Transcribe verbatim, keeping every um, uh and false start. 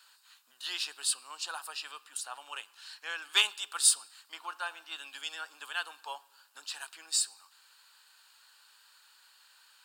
dieci persone, non ce la facevo più, stavo morendo. Erano venti persone, mi guardavo indietro, indovinate un po', non c'era più nessuno.